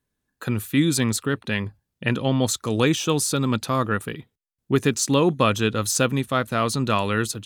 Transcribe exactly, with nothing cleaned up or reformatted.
confusing scripting, and almost glacial cinematography. With its low budget of seventy-five thousand dollars,